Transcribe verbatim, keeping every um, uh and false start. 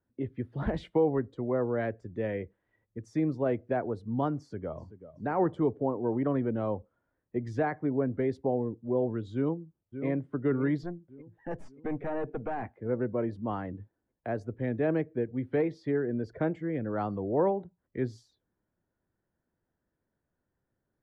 If you flash forward to where we're at today, it seems like that was months ago. Now we're to a point where we don't even know exactly when baseball will resume, and for good reason. That's been kind of at the back of everybody's mind, as the pandemic that we face here in this country and around the world is